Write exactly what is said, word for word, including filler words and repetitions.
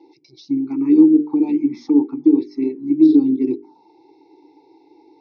ifite inshingano yo gukora ibishoboka byose ntibizongere